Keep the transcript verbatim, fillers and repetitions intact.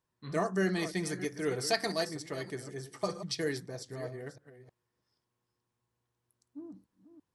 Mm-hmm. There aren't very many things that get through it. A second lightning strike is, is probably Jerry's best draw here.